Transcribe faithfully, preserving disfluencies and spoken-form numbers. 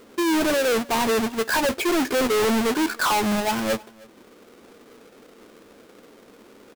He mutilated his body and was recovered two days later when he released Colin alive.